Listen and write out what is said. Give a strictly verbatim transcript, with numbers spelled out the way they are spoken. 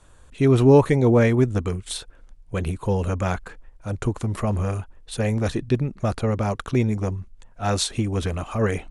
He was walking away with the boots when he called her back and took them from her, saying that it didn't matter about cleaning them, as he was in a hurry.